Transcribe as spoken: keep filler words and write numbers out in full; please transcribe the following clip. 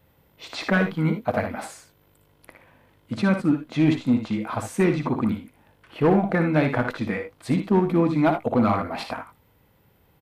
七回忌にあたります。いちがつじゅうしちにち発生時刻に兵庫県内各地で追悼行事が行われました。